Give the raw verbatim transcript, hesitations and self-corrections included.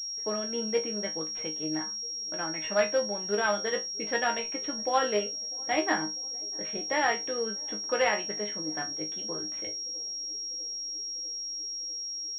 কোনো নিন্দে টিন্দে করছে কিনা। মানে অনেক সময় তো বন্ধুরা আমাদের পিছনে অনেক কিছু বলে, তাই না? তো সেটা একটু চুপ করে আড়ি পেতে শুনতাম যে কি বলছে।